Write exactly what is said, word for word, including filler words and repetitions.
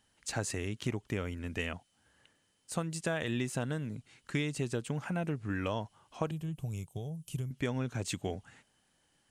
자세히 기록되어 있는데요. 선지자 엘리사는 그의 제자 중 하나를 불러 허리를 동이고 기름병을 가지고